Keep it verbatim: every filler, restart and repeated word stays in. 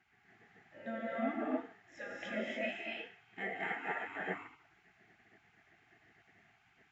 Nono, Zulkifli, and Ahmad.